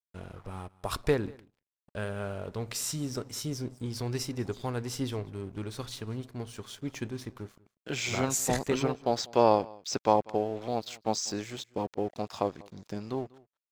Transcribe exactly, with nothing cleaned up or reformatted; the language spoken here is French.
euh, bah, par pelle. Euh, donc s'ils, s'ils ils ont décidé de prendre la décision de, de le sortir uniquement sur Switch deux, c'est que Je bah, ne pense, je ne certainement. pense pas, c'est par rapport aux ventes, je pense que c'est juste par rapport au contrat avec Nintendo.